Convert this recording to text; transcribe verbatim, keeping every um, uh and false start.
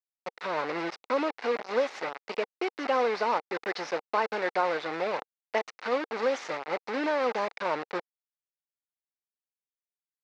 and use promo code LISTEN to get fifty dollars off your purchase of five hundred dollars or more. That's code LISTEN at Blue Nile dot com for